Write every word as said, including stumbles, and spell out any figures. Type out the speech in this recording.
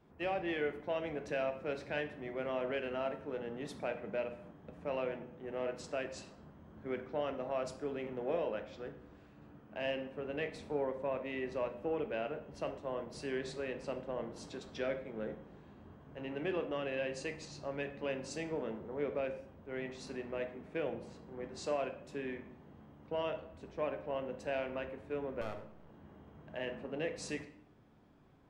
The idea of climbing the tower first came to me when I read an article in a newspaper about a, a fellow in the United States who had climbed the highest building in the world, actually. And for the next four or five years I thought about it, sometimes seriously and sometimes just jokingly. And in the middle of nineteen eighty-six I met Glenn Singleman, and we were both very interested in making films, and we decided to climb, to try to climb the tower and make a film about it. And for the next six